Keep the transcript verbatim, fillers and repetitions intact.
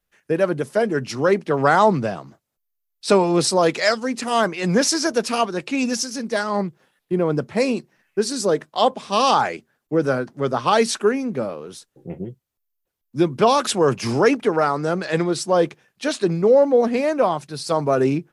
they'd have a defender draped around them. So it was like every time, and this is at the top of the key. This isn't down, you know, in the paint. This is like up high where the where the high screen goes. Mm-hmm. The blocks were draped around them, and it was like just a normal handoff to somebody